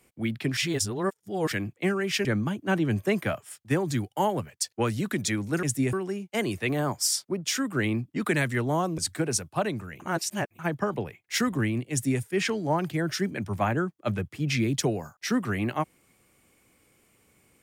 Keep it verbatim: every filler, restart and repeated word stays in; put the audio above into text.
Weed control is a little flourishing aeration you might not even think of. They'll do all of it, while you can do literally anything else. With TruGreen, you can have your lawn as good as a putting green. That's not hyperbole. TruGreen is the official lawn care treatment provider of the P G A Tour. TruGreen offers